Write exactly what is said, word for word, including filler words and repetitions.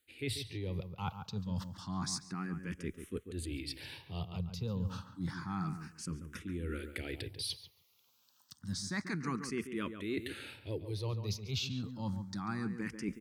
history of active or past diabetic foot disease uh, until we have some clearer guidance. The second drug safety update uh, was on this issue of diabetic